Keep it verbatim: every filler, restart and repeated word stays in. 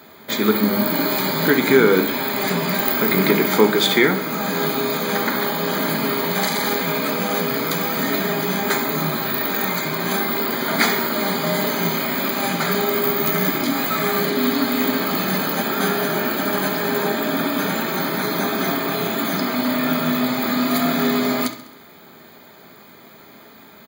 Actually looking pretty good. If I can get it focused here.